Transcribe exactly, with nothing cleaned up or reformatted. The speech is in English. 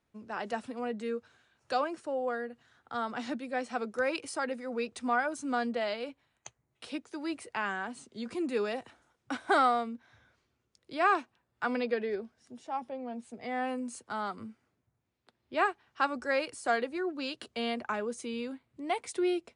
that I definitely want to do going forward. Um, I hope you guys have a great start of your week. Tomorrow's Monday. Kick the week's ass. You can do it. Um, yeah, I'm going to go do some shopping, run some errands. Um, yeah, have a great start of your week, and I will see you next week.